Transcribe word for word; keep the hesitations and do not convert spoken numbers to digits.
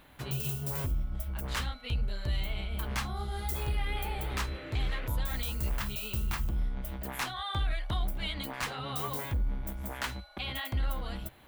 I'm jumping the land, I'm over the edge, and I'm turning the key. The door open and close, and I know what